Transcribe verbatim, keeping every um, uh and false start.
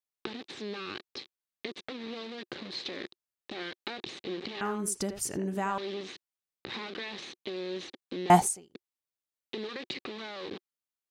but it's not. It's a roller coaster. There are ups and downs, dips and valleys. Progress is messy. In order to grow,